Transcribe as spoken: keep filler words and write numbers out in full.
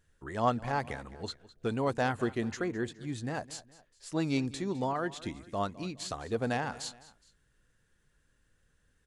On pack animals, the North African traders use nets, slinging two large teeth on each side of an ass.